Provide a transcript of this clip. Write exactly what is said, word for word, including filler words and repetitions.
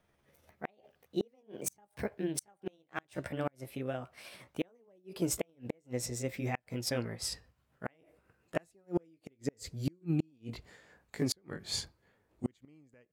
right? Even self, self-made entrepreneurs, if you will, the only way you can stay in business is if you have consumers, right? That's the only way you can exist. You need consumers, which means that